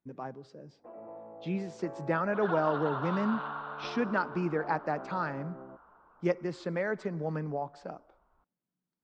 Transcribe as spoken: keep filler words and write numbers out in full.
the Bible says. Jesus sits down at a well where women should not be there at that time, yet this Samaritan woman walks up.